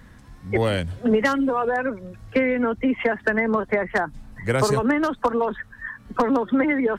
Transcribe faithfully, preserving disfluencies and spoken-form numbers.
Bueno. Mirando a ver qué noticias tenemos de allá. Gracias. Por lo menos por los, por los medios